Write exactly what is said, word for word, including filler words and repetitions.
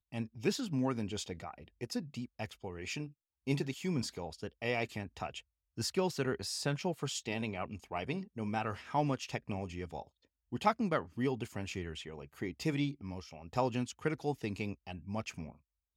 And this is more than just a guide. It's a deep exploration into the human skills that A I can't touch, the skills that are essential for standing out and thriving, no matter how much technology evolves. We're talking about real differentiators here, like creativity, emotional intelligence, critical thinking, and much more.